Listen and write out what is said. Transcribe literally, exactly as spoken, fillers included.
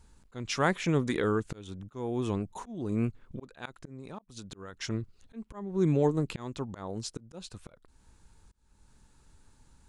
Contraction of the Earth as it goes on cooling would act in the opposite direction and probably more than counterbalance the dust effect.